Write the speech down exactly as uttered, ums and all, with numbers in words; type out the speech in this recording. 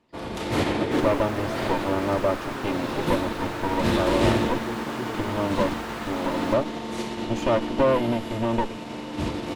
Baba Messi olanlar daha çok yeni kullanılan programlar var. iki bin on dört yılında. Bu şarkıda yine iki bin on dokuz